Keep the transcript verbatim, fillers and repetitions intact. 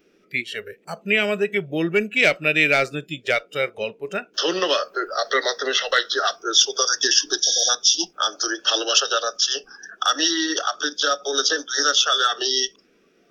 হিসেবে আপনি আমাদেরকে বলবেন কি আপনার এই রাজনৈতিক যাত্রার গল্পটা? ধন্যবাদ। আপনার মাধ্যমে সবাইকে, আপনার শ্রোতাদেরকে শুভেচ্ছা জানাচ্ছি, আন্তরিক ভালোবাসা জানাচ্ছি। আমি আপনি যা বলেছেন দুই হাজার সালে আমি